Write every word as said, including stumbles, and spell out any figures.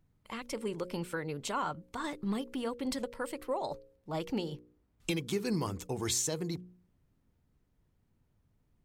actively looking for a new job, but might be open to the perfect role, like me. In a given month, over seventy